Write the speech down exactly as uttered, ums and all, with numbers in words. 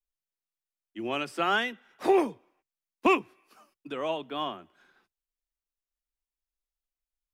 You want a sign? Whoo! Whoo! They're all gone.